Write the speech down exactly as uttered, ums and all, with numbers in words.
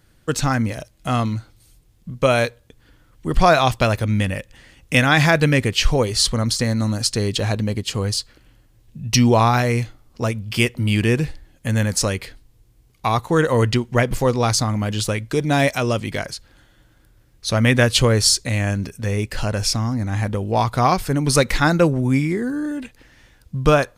for time yet, um, but we were probably off by like a minute. And I had to make a choice when I'm standing on that stage. I had to make a choice. Do I like get muted and then it's like awkward, or do right before the last song, am I just like, good night, I love you guys? So I made that choice, and they cut a song and I had to walk off, and it was like kind of weird, but